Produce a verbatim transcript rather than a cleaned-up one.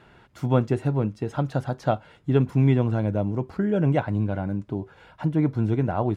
두 번째, 세 번째, 삼 차, 사 차 이런 북미 정상회담으로 풀려는 게 아닌가라는 또 한쪽의 분석이 나오고 있습니다.